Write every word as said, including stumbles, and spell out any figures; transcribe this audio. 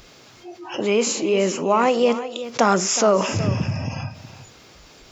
This is why it does so.